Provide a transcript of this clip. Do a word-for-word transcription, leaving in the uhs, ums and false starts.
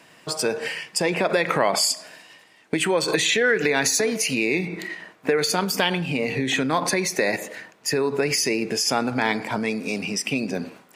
to take up their cross, which was, assuredly, I say to you, there are some standing here who shall not taste death till they see the Son of Man coming in his kingdom.